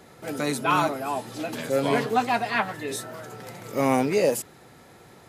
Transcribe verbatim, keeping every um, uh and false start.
Facebook. Look, look at the Africans. Um, yes.